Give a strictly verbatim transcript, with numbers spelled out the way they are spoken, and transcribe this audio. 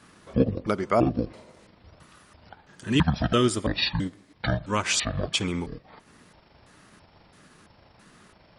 Let me back. And even for those of us who don't rush so much anymore,